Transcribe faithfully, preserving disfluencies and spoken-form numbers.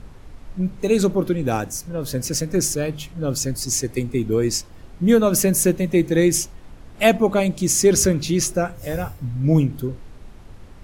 em três oportunidades, mil novecentos e sessenta e sete, mil novecentos e setenta e dois, mil novecentos e setenta e três, época em que ser santista era muito